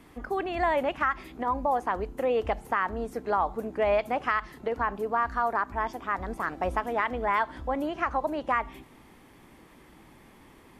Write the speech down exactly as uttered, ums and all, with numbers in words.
คู่นี้เลยนะคะน้องโบสาวิตรีกับสามีสุดหล่อคุณเกรซนะคะโดยความที่ว่าเข้ารับพระราชทานน้ำสังไปสักระยะหนึ่งแล้ววันนี้ค่ะเขาก็มีการ